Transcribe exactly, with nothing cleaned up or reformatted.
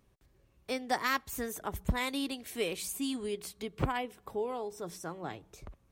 In the absence of plant-eating fish, seaweeds deprive corals of sunlight.